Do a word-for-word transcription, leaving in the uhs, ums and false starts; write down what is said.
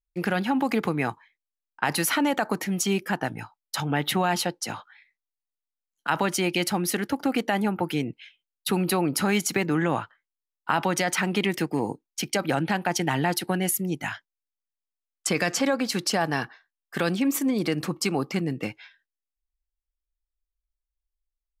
그런 현복이를 보며 아주 사내답고 듬직하다며 정말 좋아하셨죠. 아버지에게 점수를 톡톡히 딴 현복인 종종 저희 집에 놀러와 아버지와 장기를 두고 직접 연탄까지 날라주곤 했습니다. 제가 체력이 좋지 않아 그런 힘쓰는 일은 돕지 못했는데